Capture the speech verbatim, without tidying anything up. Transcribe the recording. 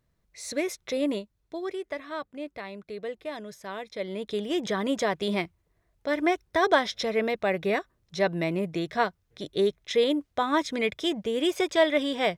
Swiss ट्रेनें पूरी तरह अपने टाइमटेबल के अनुसार चलने के लिए जानी जाती हैं, पर मैं तब आश्चर्य में पड़ गया जब मैंने देखा कि एक ट्रेन पाँच मिनट की देरी से चल रही है।